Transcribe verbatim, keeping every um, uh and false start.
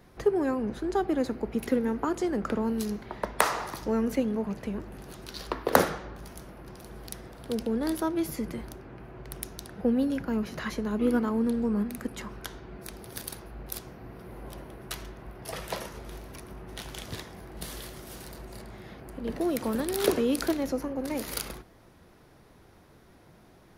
하트 모양 손잡이를 잡고 비틀면 빠지는 그런 모양새인 것 같아요. 요거는 서비스드. 봄이니까 역시 다시 나비가 나오는구만. 그쵸? 그리고 이거는 메이큰에서 산 건데